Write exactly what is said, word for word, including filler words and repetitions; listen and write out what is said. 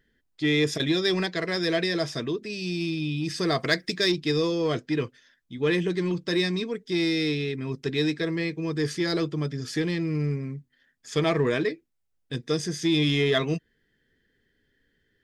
que salió de una carrera del área de la salud y hizo la práctica y quedó al tiro. Igual es lo que me gustaría a mí porque me gustaría dedicarme, como te decía, a la automatización en zonas rurales. Entonces, si algún